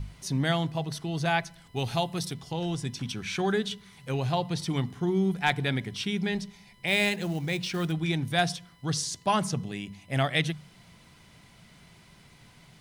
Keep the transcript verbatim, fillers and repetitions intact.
in Maryland Public Schools Act will help us to close the teacher shortage. It will help us to improve academic achievement, and it will make sure that we invest responsibly in our education.